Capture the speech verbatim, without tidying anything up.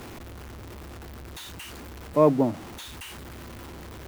ọgbọ̀n